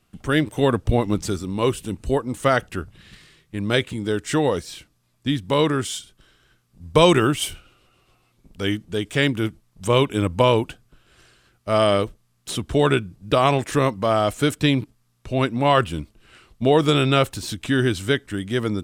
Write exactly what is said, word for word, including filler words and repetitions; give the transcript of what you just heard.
Supreme Court appointments as the most important factor in making their choice. These voters, voters, they they came to vote in a boat, uh, supported Donald Trump by a fifteen-point margin, more than enough to secure his victory given the